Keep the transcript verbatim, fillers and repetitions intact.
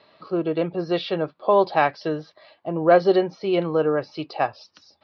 included imposition of poll taxes and residency and literacy tests.